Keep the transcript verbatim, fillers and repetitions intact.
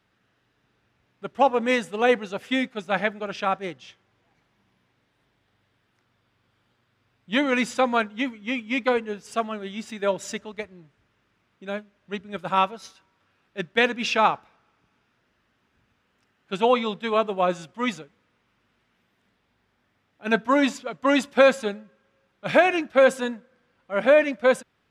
The problem is the labourers are few because they haven't got a sharp edge. You release someone, you, you, you go into someone where you see the old sickle getting, you know, reaping of the harvest. It better be sharp. Because all you'll do otherwise is bruise it. And a bruised, a bruised person, a hurting person, or a hurting person,